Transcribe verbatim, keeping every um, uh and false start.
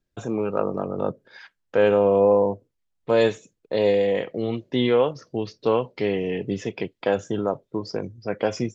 hace muy raro, la verdad. Pero, pues, eh, un tío justo que dice que casi lo abducen, o sea, casi